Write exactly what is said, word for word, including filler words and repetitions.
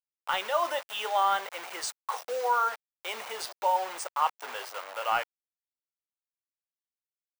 I know that Elon, in his core, in his bones optimism that I